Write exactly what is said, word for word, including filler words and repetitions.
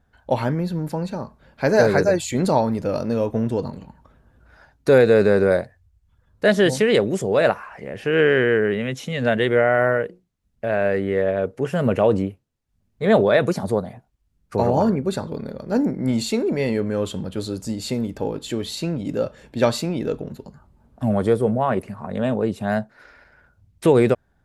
哦，还没什么方向，还在还在对对对寻找你的那个工作当中。对对对对，但是其哦，实也无所谓啦，也是因为亲戚在这边儿，呃，也不是那么着急，因为我也不想做那个，说实哦，话。你不想做那个，那你你心里面有没有什么就是自己心里头就心仪的比较心仪的工作呢？嗯，我觉得做贸易挺好，因为我以前